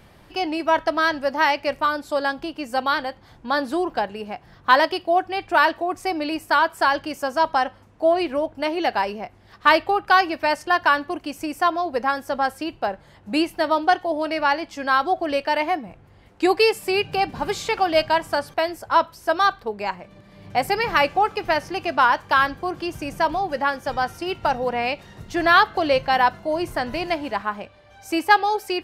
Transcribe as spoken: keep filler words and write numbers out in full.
के निवर्तमान विधायक इरफान सोलंकी की जमानत मंजूर कर ली है। हालांकि कोर्ट ने ट्रायल कोर्ट से मिली सात साल की सजा पर कोई रोक नहीं लगाई है। हाईकोर्ट का यह फैसला कानपुर की सीसामऊ विधानसभा सीट पर बीस नवंबर को होने वाले चुनावों को लेकर अहम है, क्योंकि इस सीट के भविष्य को लेकर सस्पेंस अब समाप्त हो गया है। ऐसे में हाईकोर्ट के फैसले के बाद कानपुर की सीसामऊ विधानसभा सीट पर हो रहे चुनाव को लेकर अब कोई संदेह नहीं रहा है। सीसामऊ सीट